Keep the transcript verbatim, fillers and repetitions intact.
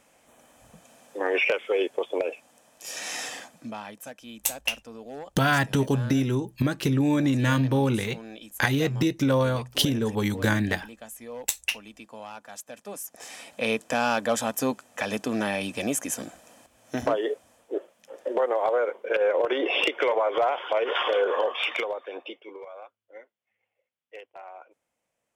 Ba, itzakita tartu dugu. Ba, tukudilu, makiluoni nambole, ayedit lo kilo bo Uganda. Politikoak aztertuz, eta gauza batzuk galdetu nahi genizkizun. Bai, bueno, a ver, hori eh, ziklo bat da, bai, eh, ziklo baten titulua da, eh? Eta